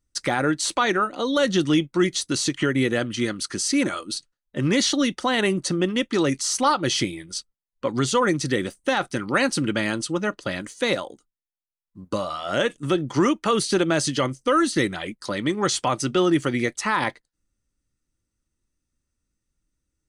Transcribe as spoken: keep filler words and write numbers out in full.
Scattered Spider allegedly breached the security at M G M's casinos, initially planning to manipulate slot machines, but resorting to data theft and ransom demands when their plan failed. But the group posted a message on Thursday night claiming responsibility for the attack